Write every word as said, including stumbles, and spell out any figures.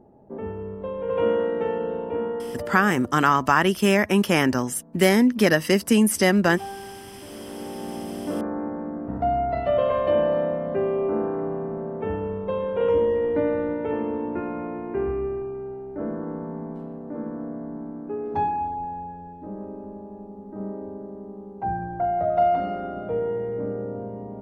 With Prime on all body care and candles. Then get a fifteen stem bun.